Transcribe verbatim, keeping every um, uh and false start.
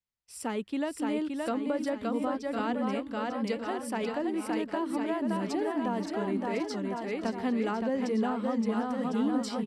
साइकिलक लेल कम बजट होबाक कारणे जखन साइकिल विक्रेता हमरा नजरअंदाज करैत अछि तखन लागल जेना हम महत्वहीन छी।